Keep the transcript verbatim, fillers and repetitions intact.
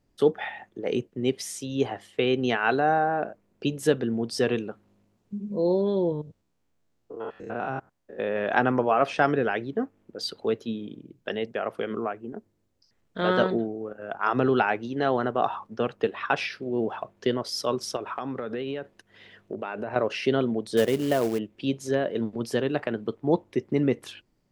الصبح لقيت نفسي هفاني على بيتزا بالموتزاريلا. اوه. آه، انا ما بعرفش اعمل العجينه، بس اخواتي بنات بيعرفوا يعملوا العجينه. اه. بدأوا آه، عملوا العجينه، وانا بقى حضرت الحشو وحطينا الصلصه الحمراء ديت، وبعدها رشينا الموتزاريلا والبيتزا. الموتزاريلا كانت بتمط اتنين متر.